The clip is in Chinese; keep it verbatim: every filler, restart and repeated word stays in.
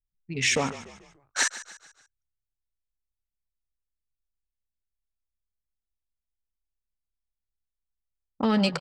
自己刷。哦，你